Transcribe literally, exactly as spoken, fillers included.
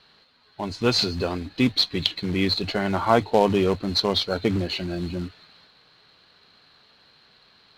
Once this is done, DeepSpeech can be used to train a high-quality open-source recognition engine.